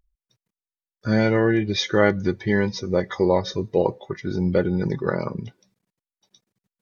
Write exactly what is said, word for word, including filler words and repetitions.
I had already described the appearance of that colossal bulk which was embedded in the ground.